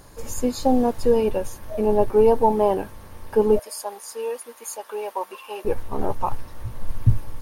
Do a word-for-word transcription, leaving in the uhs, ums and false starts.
A decision not to aid us in an agreeable manner could lead to some seriously disagreeable behavior on our part.